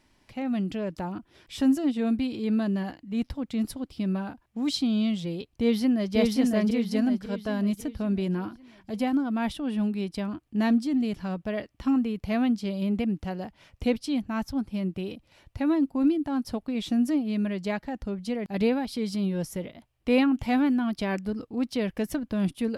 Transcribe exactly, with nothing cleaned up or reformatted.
开文者当深圳学毕业么呢里头真错题么无心人对人呢也是三就人可的你次团别呢而且那个马受用给讲南京里头不当地台湾人因dem他了特别拿从天地台湾国民党筹会深圳一么加卡投资而这话是真有事的这样台湾那家都无节可是不东西了